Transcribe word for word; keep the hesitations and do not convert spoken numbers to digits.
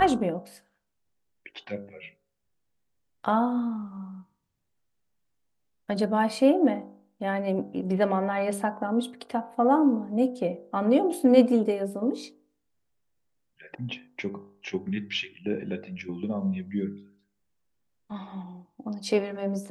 Mesaj mı yoksa? Bir kitap var. Aa, acaba şey mi? Yani bir zamanlar yasaklanmış bir kitap falan mı? Ne ki? Anlıyor musun ne dilde yazılmış? Latince. Çok çok net bir şekilde Latince olduğunu anlayabiliyorum zaten. Aa, onu çevirmemiz